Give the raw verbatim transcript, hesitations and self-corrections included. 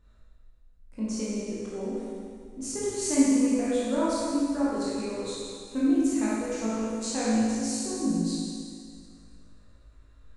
continued the dwarf. "Instead of sending me those rascally brothers of yours, for me to have the trouble of turning to stones."